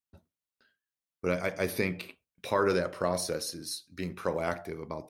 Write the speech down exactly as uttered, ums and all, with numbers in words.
but I, I think part of that process is being proactive about